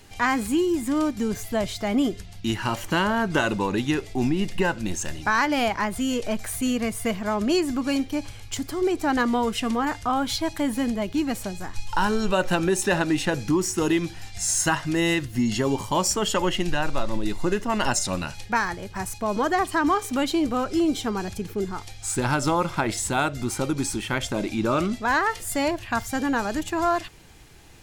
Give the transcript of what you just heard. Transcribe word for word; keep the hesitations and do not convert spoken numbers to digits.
عزیز و دوست داشتنی. این هفته درباره امید گپ میزنیم. بله، از این اکسیر سحرآمیز بگوییم که چطور میتونه ما و شما را عاشق زندگی بسازه. البته مثل همیشه دوست داریم سهم ویژه و خاص داشته باشین در برنامه خودتان اسرانه. بله، پس با ما در تماس باشین با این شماره تلفن ها: سه هزار و هشتصد دویست و بیست و شش در ایران و صفر هفتصد و نود و چهار